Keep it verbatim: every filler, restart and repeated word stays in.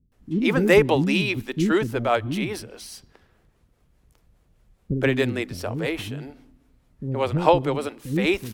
Even they believed the truth about Jesus, but it didn't lead to salvation. It wasn't hope, it wasn't faith